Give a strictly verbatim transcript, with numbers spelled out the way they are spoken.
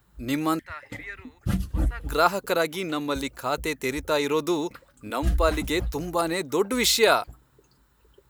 ನಿಮ್ಮಂಥ ಹಿರಿಯರು ಹೊಸ ಗ್ರಾಹಕರಾಗಿ ನಮ್ಮಲ್ಲಿ ಖಾತೆ ತೆರಿತಾ ಇರೋದು ನಮ್ ಪಾಲಿಗೆ ತುಂಬಾನೇ ದೊಡ್ಡ್ ವಿಷ್ಯ.